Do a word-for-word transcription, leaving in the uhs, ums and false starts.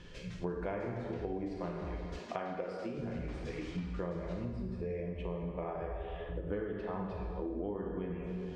where guidance will always find you. I'm Dusty, I use they, he pronouns, and today I'm joined by a very talented, award-winning